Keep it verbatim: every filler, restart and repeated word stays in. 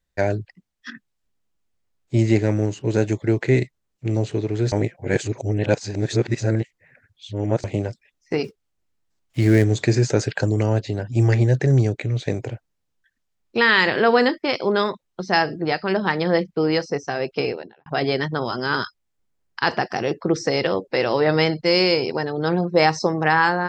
real, y llegamos, o sea, yo creo que nosotros estamos mejores vulnerables en nuestro design, no más imagínate, Sí. y vemos que se está acercando una ballena, imagínate el miedo que nos entra. Claro, lo bueno es que uno, o sea, ya con los años de estudio se sabe que, bueno, las ballenas no van a atacar el crucero, pero obviamente, bueno, uno los ve asombradas